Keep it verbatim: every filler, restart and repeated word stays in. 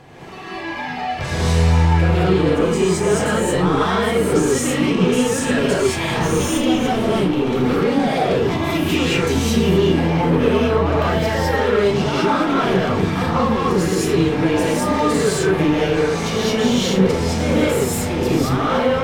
Live from the Saint East Coast, C W Relay, featuring T V and radio broadcast veteran John Mino, along with the City of Gray's exclusive survey maker, Jenny Schmidt. This is Mino.